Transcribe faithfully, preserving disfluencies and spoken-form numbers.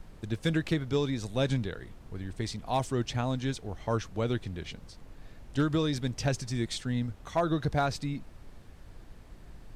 The Defender capability is legendary, whether you're facing off-road challenges or harsh weather conditions. Durability has been tested to the extreme. Cargo capacity